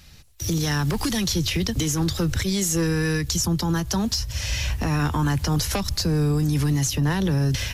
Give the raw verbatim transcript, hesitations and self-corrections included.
Il y a beaucoup d'inquiétudes, des entreprises euh, qui sont en attente, euh, en attente forte euh, au niveau national.